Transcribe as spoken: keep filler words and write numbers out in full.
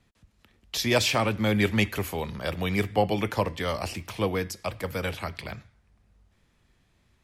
Tria siarad mewn i'r meicroffon er mwyn i'r bobl recordio allu clywed ar gyfer y rhaglen.